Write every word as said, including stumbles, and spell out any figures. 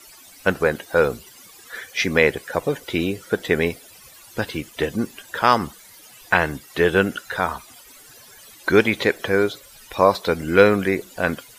and went home. She made a cup of tea for Timmy, but he didn't come, and didn't come. Goody Tiptoes passed a lonely and